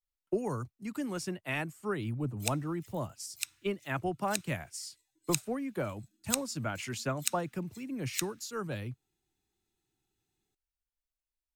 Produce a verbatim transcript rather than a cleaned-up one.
Or you can listen ad-free with Wondery Plus in Apple Podcasts. Before you go, tell us about yourself by completing a short survey